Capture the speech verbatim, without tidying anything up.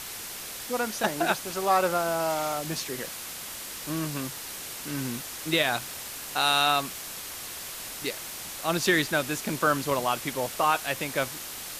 That's what I'm saying. Just, there's a lot of uh, mystery here. Mm-hmm. Mm-hmm. Yeah. Um, yeah. On a serious note, this confirms what a lot of people thought, I think, of